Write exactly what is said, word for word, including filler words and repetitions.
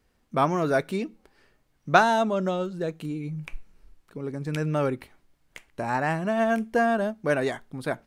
Vámonos de aquí. Vámonos de aquí. Como la canción de Ed Maverick. Tararán, tarán. Bueno, ya, como sea.